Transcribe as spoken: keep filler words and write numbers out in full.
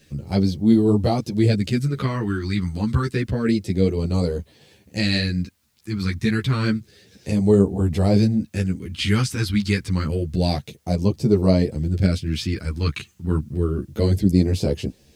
I was, we were about to, we had the kids in the car. We were leaving one birthday party to go to another. And it was like dinner time. And we're, we're driving. And just as we get to my old block, I look to the right. I'm in the passenger seat. I look, we're, we're going through the intersection.